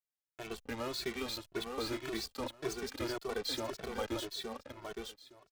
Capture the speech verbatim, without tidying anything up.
En los primeros siglos después de Cristo, esta historia apareció en varios